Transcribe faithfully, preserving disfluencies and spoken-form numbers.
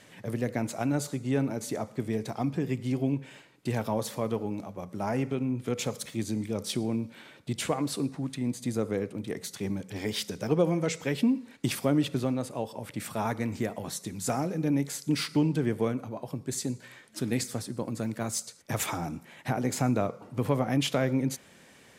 Er will ja ganz anders regieren als die abgewählte Ampelregierung. Die Herausforderungen aber bleiben: Wirtschaftskrise, Migration, die Trumps und Putins dieser Welt und die extreme Rechte. Darüber wollen wir sprechen. Ich freue mich besonders auch auf die Fragen hier aus dem Saal in der nächsten Stunde. Wir wollen aber auch ein bisschen zunächst was über unseren Gast erfahren. Herr Alexander, bevor wir einsteigen ins